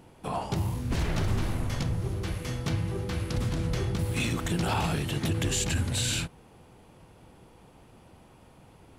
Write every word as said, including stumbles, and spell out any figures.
You can hide in the distance.